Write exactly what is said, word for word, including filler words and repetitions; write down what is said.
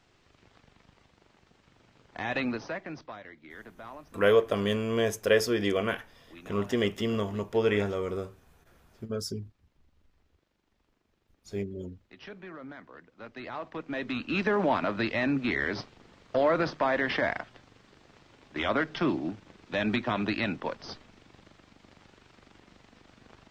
Luego también me estreso y digo, nah, en Ultimate Team no, no podría, la verdad. Sí, me hace. Sí, man. It should be remembered that the output may be either one of the end gears or the spider shaft. The other two then become the inputs.